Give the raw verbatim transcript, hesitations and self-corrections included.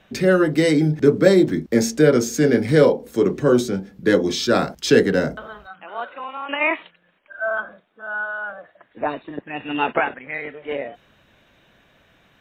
interrogating the baby instead of sending help for the person that was shot. Check it out. And what's going on there? Uh, uh, got you messing on my property. Here you go.